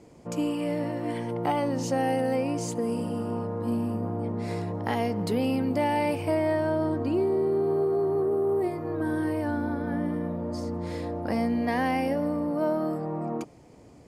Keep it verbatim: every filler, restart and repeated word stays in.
Dear, as I lay sleeping, I dreamed I held you in my arms. When I